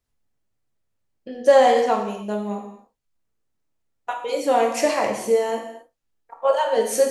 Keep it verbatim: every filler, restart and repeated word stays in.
嗯，再来一个小明的吗？小明喜欢吃海鲜，然后他每次